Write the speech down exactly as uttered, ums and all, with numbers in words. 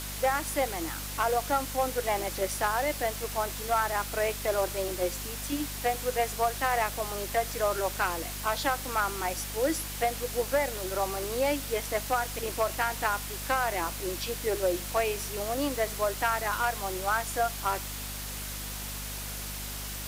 De asemenea, alocăm fondurile necesare pentru continuarea proiectelor de investiții, pentru dezvoltarea comunităților locale. Așa cum am mai spus, pentru Guvernul României este foarte importantă aplicarea principiului coeziunii în dezvoltarea armonioasă a